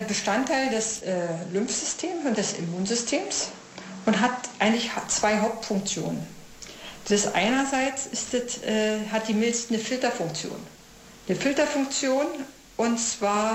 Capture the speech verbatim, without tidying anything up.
Bestandteil des äh, Lymphsystems und des Immunsystems und hat eigentlich zwei Hauptfunktionen. Das einerseits ist das, äh, hat die Milz eine Filterfunktion. Eine Filterfunktion und zwar